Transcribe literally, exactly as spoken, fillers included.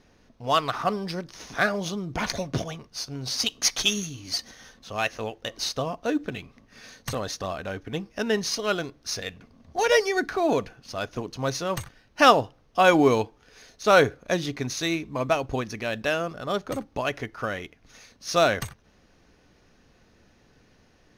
one hundred thousand battle points and six keys. So I thought, let's start opening. So I started opening, and then Silent said, why don't you record? So I thought to myself, hell, I will. So, as you can see, my battle points are going down, and I've got a biker crate. So,